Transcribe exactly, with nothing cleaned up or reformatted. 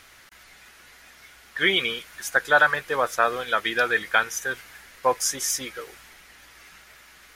Greene está claramente basado en la vida del gánster Bugsy Siegel.